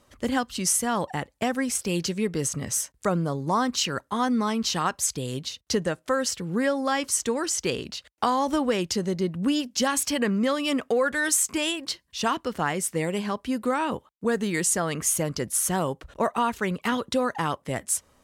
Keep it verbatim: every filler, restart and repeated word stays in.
that helps you sell at every stage of your business. From the launch your online shop stage to the first real-life store stage, all the way to the did we just hit a million orders stage. Shopify's there to help you grow. Whether you're selling scented soap or offering outdoor outfits,